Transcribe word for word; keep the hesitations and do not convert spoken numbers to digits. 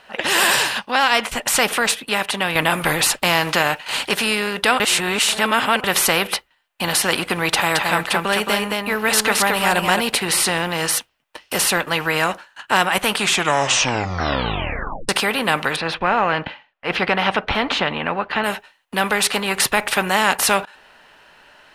Well, I'd th- say first you have to know your numbers. And uh, if you don't shoot them have saved, you know, so that you can retire, retire comfortably, comfortably, then, then your risk, your risk of running, of running out of money out of... too soon is is certainly real. Um, I think you should also know security numbers as well. And if you're going to have a pension, you know, what kind of numbers can you expect from that? So